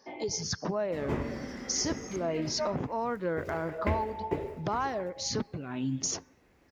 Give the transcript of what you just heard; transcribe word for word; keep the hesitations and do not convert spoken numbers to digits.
is square. Supplies of order are called Baer supplines.